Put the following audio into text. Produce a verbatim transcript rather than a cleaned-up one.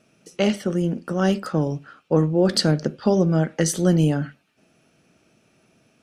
With ethylene glycol or water the polymer is linear.